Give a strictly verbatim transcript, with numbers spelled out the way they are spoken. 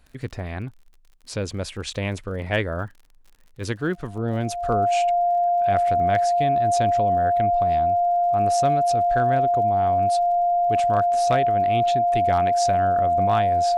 Yucatan, says Mister Stansbury Hagar, is a group of ruins perched, after the Mexican and Central American plan, on the summits of pyramidal mounds which mark the site of an ancient Theogonic center of the Mayas.